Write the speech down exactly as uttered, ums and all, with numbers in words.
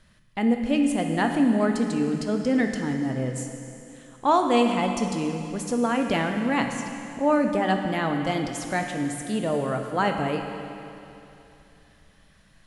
And the pigs had nothing more to do until dinner time, that is. All they had to do was to lie down and rest, or get up now and then to scratch a mosquito or a fly bite.